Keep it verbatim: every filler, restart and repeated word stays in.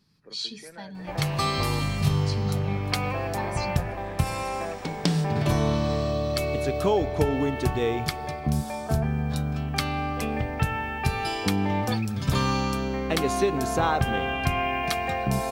profesional. It's a cold, cold winter day. And you're sitting beside me.